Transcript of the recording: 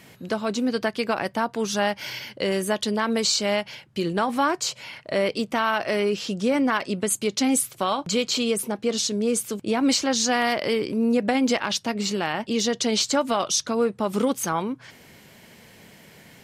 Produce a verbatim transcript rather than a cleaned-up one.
dochodzimy do takiego etapu, że zaczynamy się pilnować i ta higiena i bezpieczeństwo dzieci jest na pierwszym miejscu. Ja myślę, że nie będzie aż tak źle i że częściowo szkoły powrócą.